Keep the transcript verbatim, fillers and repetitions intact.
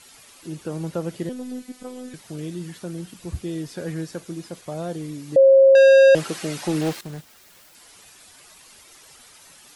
Então não tava querendo com ele justamente porque se, às vezes se a polícia para e brinca com, com o louco, né?